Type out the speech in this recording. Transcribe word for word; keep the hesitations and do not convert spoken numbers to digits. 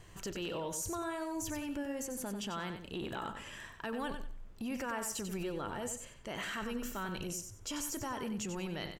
to be all smiles, rainbows and sunshine either. I want you guys to realize that having fun is just about enjoyment.